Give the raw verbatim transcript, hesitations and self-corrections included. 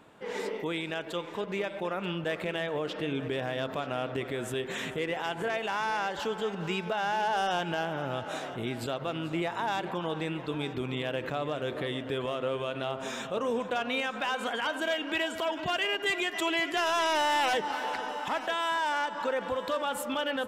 কই না চক্ষু দিয়া কোরআন দেখে নাই, অশ্লীল বেহায়াপনা দেখেছে। এর আজরাইল আর সুযোগ দিবা না, এই জবান দিয়া আর কোনোদিন তুমি দুনিয়ার খাবার খাইতে পারবা না। রুহটা নিয়ে আজরাইল ফেরেশতা উপরের দিকে চলে যায়। হঠাৎ করে প্রথম আসমানে